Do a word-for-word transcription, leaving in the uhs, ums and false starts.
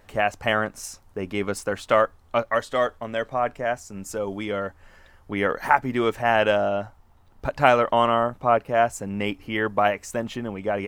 cast parents. They gave us their start, uh, our start on their podcast, and so we are we are happy to have had uh, Tyler on our podcast and Nate here by extension, and we got to